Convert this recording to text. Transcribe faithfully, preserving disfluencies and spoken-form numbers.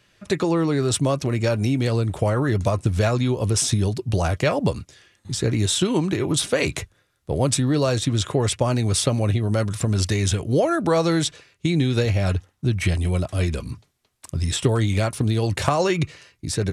Earlier this month when he got an email inquiry about the value of a sealed Black Album. He said he assumed it was fake. But once he realized he was corresponding with someone he remembered from his days at Warner Brothers, he knew they had the genuine item. The story he got from the old colleague, he said,